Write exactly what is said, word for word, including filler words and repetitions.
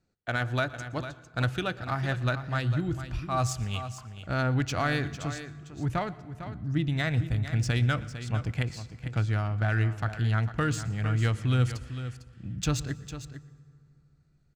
And I've let, what? And I feel like I have let my youth pass me, uh, which I just, without reading anything, can say no, it's not the case, because you're a very fucking young person, you know, you have lived just a, just a